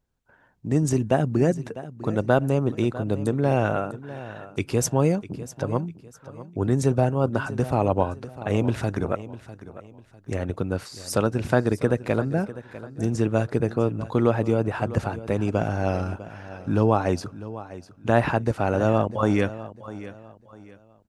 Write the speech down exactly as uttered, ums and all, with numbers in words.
ننزل بقى بجد. كنا بقى بنعمل ايه؟ كنا بنملى اكياس ميه، تمام، وننزل بقى نقعد نحدفها على بعض ايام الفجر بقى. يعني كنا في صلاة الفجر كده الكلام ده، ننزل بقى كده كل كل واحد يقعد يحدف على التاني بقى اللي هو عايزه. ده يحدف على ده بقى ميه.